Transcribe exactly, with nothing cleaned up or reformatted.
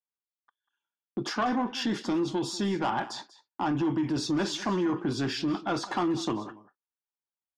The tribal chieftains will see that, and you'll be dismissed from your position as councillor.